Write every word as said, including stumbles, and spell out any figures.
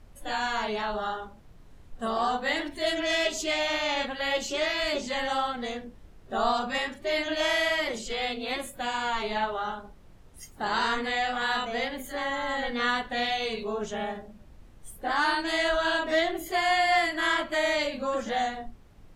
stajała. To bym w tym lesie, w lesie zielonym, to bym w tym lesie nie stajała. Stanęłabym se na tej górze, stanęłabym se na tej górze.